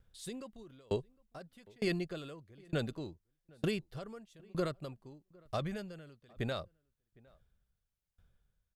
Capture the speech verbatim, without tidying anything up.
సింగపూర్లో అధ్యక్ష ఎన్నికలలో గెలిచినందుకు శ్రీ థర్మన్ షణ్ముగరత్నంకు అభినందనలు తెలిపిన